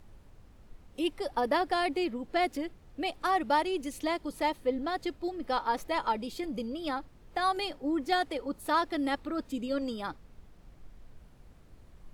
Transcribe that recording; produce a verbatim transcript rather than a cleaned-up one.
इक अदाकार दे रूपै च, में हर बारी जिसलै कुसै फिल्मा च भूमिका आस्तै आडीशन दिन्नी आं तां में ऊर्जा ते उत्साह कन्नै भरोची दी होन्नी आं।